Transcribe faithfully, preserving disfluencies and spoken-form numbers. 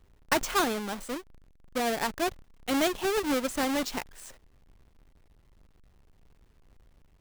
"Italian lesson," the other echoed, "and then came with me to sign my checks."